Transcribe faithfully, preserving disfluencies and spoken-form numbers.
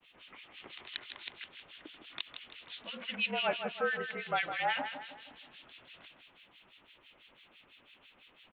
Most of you know I prefer to do my wrap